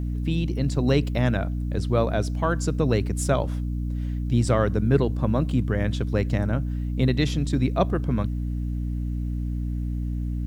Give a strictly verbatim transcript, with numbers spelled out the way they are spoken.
feed into Lake Anna, as well as parts of the lake itself. These are the Middle Pamunkey branch of Lake Anna, in addition to the Upper Pamunkey.